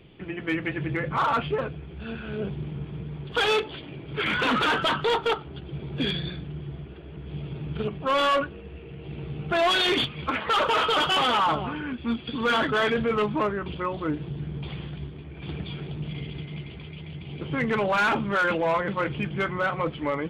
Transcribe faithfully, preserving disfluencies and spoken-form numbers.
Ah, shit! Bitch! Wrong! Building! Just smack right into the fucking building. This ain't gonna last very long if I keep getting that much money.